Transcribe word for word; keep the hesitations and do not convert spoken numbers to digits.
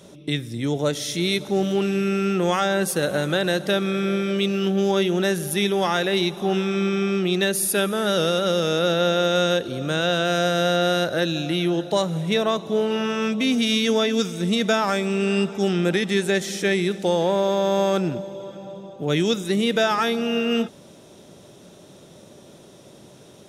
إذ يغشيكم النعاس أمنة منه وينزل عليكم من السماء ماء ليطهركم به ويذهب عنكم رجز الشيطان ويذهب عنكم